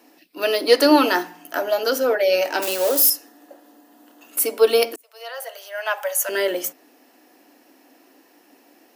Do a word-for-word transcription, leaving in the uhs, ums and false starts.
Bueno, yo tengo una, hablando sobre amigos. Si, puli- si pudieras elegir una persona de la historia